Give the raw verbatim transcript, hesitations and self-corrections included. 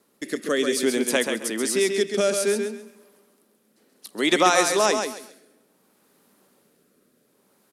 We could pray this with integrity. Was he a good person? Read about his life.